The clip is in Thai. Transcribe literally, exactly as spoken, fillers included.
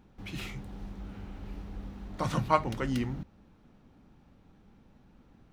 พี่ตอนสัมภาษณ์ผมก็ยิ้ม